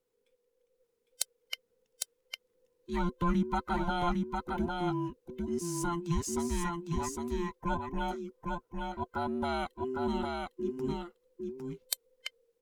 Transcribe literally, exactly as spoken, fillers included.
Yang terlibat dengan sangi sangi sangi klop klop klop klop okamba okamba ibu ibu